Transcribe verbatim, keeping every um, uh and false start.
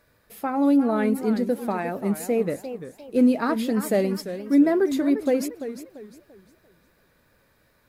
following lines into the file and save it. In the option settings, remember to replace